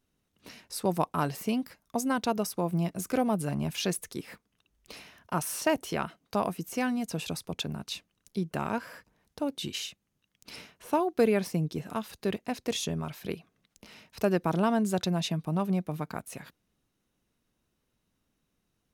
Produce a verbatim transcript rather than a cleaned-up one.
Słowo Althing oznacza dosłownie zgromadzenie wszystkich. Assetia to oficjalnie coś rozpoczynać. I dag to dziś. Þá byrjar þingið aftur eftir sumarfrí. Wtedy parlament zaczyna się ponownie po wakacjach.